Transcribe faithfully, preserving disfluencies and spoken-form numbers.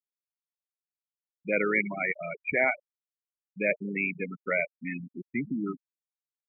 that are in my uh, chat that lean Democrat, and it seems to